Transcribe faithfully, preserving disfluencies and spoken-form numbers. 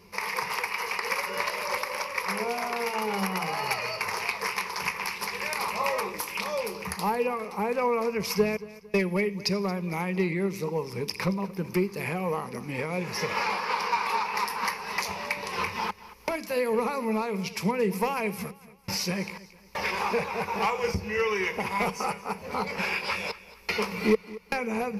I don't, I don't understand. They wait until I'm ninety years old to come up to beat the hell out of me. I just, weren't they around when I was twenty-five, for sake? I was merely a concept. You can't have